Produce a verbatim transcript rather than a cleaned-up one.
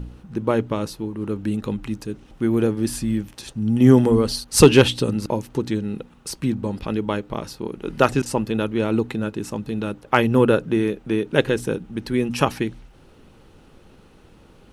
the bypass road would have been completed, we would have received numerous suggestions of putting speed bump on the bypass road. That is something that we are looking at. Is something that I know that they, they like I said, between traffic,